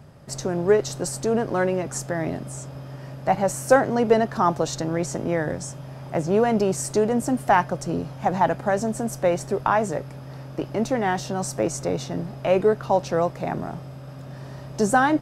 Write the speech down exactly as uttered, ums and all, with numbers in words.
to enrich the student learning experience. That has certainly been accomplished in recent years, as U N D students and faculty have had a presence in space through ISAC, the International Space Station Agricultural Camera. Designed